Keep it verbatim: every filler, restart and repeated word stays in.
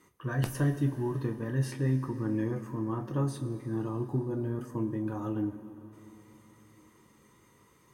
Gleichzeitig wurde Wellesley Gouverneur von Madras und Generalgouverneur von Bengalen.